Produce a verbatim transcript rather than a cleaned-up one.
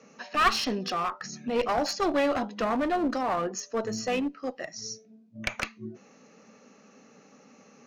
Fashion jocks may also wear abdominal guards for the same purpose.